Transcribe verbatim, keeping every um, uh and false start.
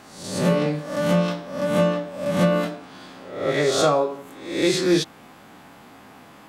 Okay, so basically